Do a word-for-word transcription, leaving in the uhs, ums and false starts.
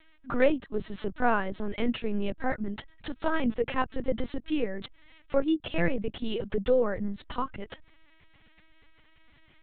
Great was his surprise on entering the apartment to find the captive had disappeared, for he carried the key of the door in his pocket.